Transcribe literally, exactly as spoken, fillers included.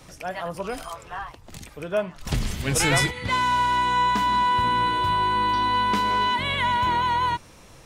I'm a soldier. Soldier done. Winston's.